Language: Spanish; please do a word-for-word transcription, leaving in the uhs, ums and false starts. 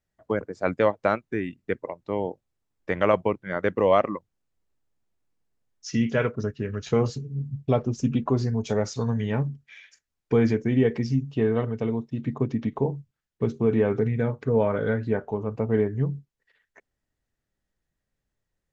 pues resalte bastante y de pronto tenga la oportunidad de probarlo. Sí, claro, pues aquí hay muchos platos típicos y mucha gastronomía. Pues yo te diría que si quieres realmente algo típico, típico, pues podrías venir a probar el ajiaco santafereño.